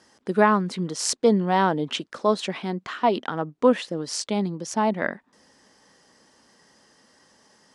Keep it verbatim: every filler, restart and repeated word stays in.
The ground seemed to spin round, and she closed her hand tight on a bush that was standing beside her.